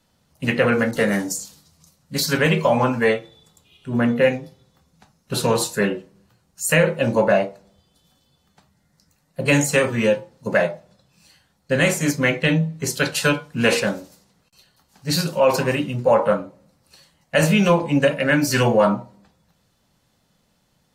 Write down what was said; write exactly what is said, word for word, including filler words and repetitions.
in the table maintenance. This is a very common way to maintain the source field. Save and go back. Again save here, go back. The next is maintain structure relation. This is also very important. As we know in the M M zero one,